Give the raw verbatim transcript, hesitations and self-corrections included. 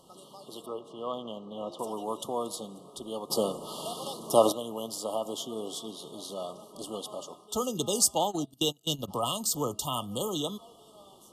It was a great feeling, and you know it's what we work towards, and to be able to, to have as many wins as I have this year is is is, uh, is really special. Turning to baseball, we begin in the Bronx, where Tom Merriam